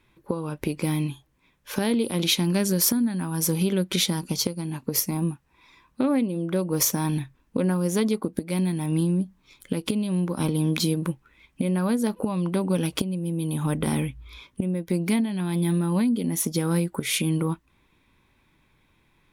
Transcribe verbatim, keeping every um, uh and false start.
kuwa wapigane. Fali alishangazwa sana na wazo hilo, kisha akacheka na kusema, wewe ni mdogo sana. Unawezaje kupigana na mimi? Lakini mbu alimjibu, ninaweza kuwa mdogo lakini mimi ni hodari. Nimepigana na wanyama wengi na sijawahi kushindwa.